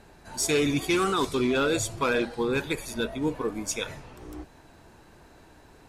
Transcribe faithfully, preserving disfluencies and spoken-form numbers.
Se eligieron autoridades para el poder legislativo provincial.